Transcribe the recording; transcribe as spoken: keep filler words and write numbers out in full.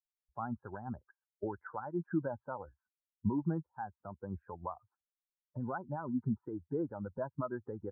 Fine Ceramics, or tried and true bestsellers, Movement has something she'll love. And right now you can save big on the best Mother's Day gift